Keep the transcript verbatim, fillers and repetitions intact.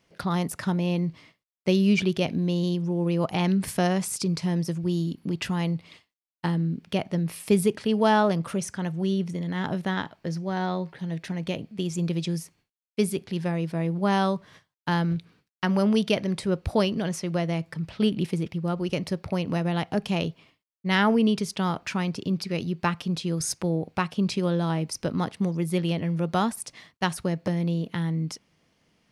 clients come in, they usually get me, Rory or Em first in terms of we we try and um, get them physically well, and Chris kind of weaves in and out of that as well, kind of trying to get these individuals physically very, very well. Um, and when we get them to a point, not necessarily where they're completely physically well, but we get to a point where we're like, okay, now we need to start trying to integrate you back into your sport, back into your lives, but much more resilient and robust. That's where Bernie and